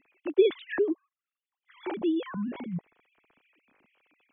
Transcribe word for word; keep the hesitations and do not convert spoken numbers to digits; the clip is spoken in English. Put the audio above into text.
"It is true," said the young man.